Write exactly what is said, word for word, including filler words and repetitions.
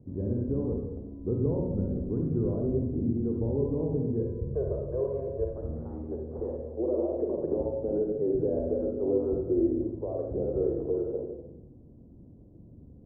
Dennis Silver, the Golf Man, brings your audience easy-to-follow golfing tips. There's a million different kinds of tips. What I like about the Golf Man is that Dennis delivers the product in a very clear